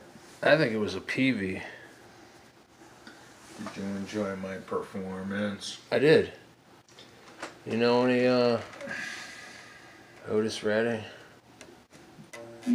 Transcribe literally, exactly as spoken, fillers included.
I think it was a Peavey. Did you enjoy my performance? I did. You know any uh, Otis Redding?